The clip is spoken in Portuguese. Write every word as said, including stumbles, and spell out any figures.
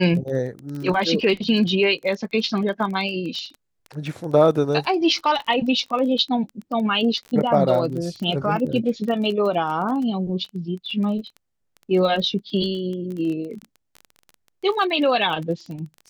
Hum. É, eu acho eu... que hoje em dia essa questão já tá mais difundada, né? As escolas, as escolas já estão, estão mais cuidadosas, assim. É, é claro verdade. Que precisa melhorar em alguns quesitos, mas eu acho que tem uma melhorada, assim.